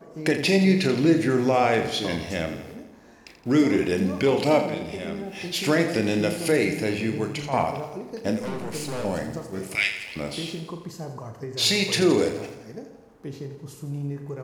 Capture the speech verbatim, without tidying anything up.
Continue to live your lives in Him, rooted and built up in Him, strengthened in the faith as you were taught, and overflowing with thankfulness. See to it